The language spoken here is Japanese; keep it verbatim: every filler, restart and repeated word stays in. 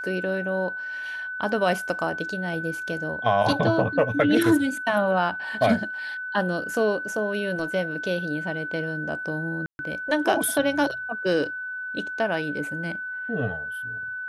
くいろいろアドバイスとかはできないですけど、ああ、きっとありがとうございます。宮主さんは はい。あの、そう、そういうの全部経費にされてるんだと思うので、なんかそうっすね。それがうまくいったらいいですね。そうなんですよ。